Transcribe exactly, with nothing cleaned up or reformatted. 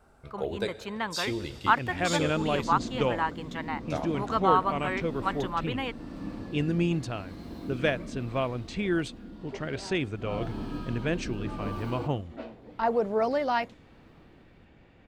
இந்த சின்னங்கள் அர்த்தத்துடன் கூடிய வாக்கியங்களாகின்றன. முகபாவங்கள் மற்றும் அபிநய. In the meantime, the vets and volunteers will try to save the dog and eventually find him a home. I would really like